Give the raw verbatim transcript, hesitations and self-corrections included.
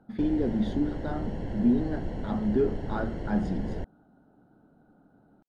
figlia di Sultan bin Abd al-Aziz.